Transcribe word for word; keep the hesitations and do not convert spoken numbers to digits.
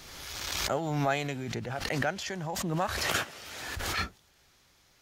Oh meine Güte, der hat einen ganz schönen Haufen gemacht.